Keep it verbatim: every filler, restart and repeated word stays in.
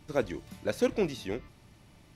Radio. La seule condition,